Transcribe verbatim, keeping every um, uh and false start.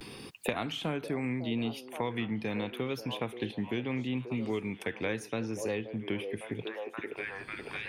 Veranstaltungen, die nicht vorwiegend der naturwissenschaftlichen Bildung dienten, wurden vergleichsweise selten durchgeführt.